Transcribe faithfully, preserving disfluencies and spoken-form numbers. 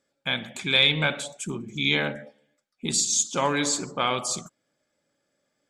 and clamored to hear his stories about the